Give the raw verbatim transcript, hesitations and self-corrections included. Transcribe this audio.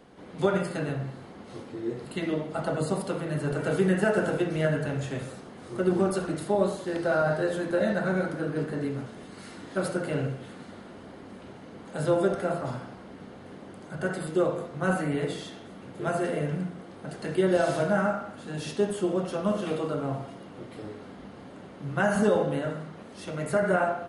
בוא נתקדם. אוקיי. כאילו, אתה בסוף תבין את זה. אתה תבין את זה, אתה תבין מיד את ההמשך. קודם כל צריך לתפוס את האש ואת האין, אחר כך תגלגל קדימה. עכשיו סתכל. אז זה עובד ככה. אתה תבדוק מה זה יש, מה זה אין. אתה תגיע להבנה שזה שתי צורות שונות של אותו דבר. מה זה אומר? שמצד